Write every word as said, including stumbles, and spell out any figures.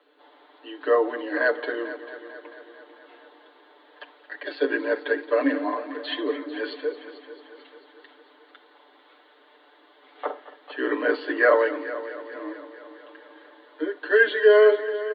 You go when you have to. I guess I didn't have to take Bunny along, but she would have missed it. She would have missed the yelling. Crazy guys.